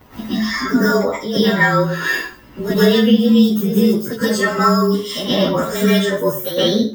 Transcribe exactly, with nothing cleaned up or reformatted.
go, you know, whatever you need to do to put your mode in a more pleasurable state.